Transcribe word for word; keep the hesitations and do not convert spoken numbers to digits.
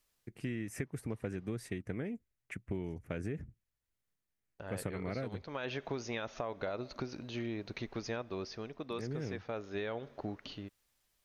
Que você costuma fazer doce aí também? Tipo, fazer com a Ah, sua eu, eu sou namorada? muito mais de cozinhar salgado do que, de- do que cozinhar doce. O único É doce que eu sei mesmo? fazer é um cookie.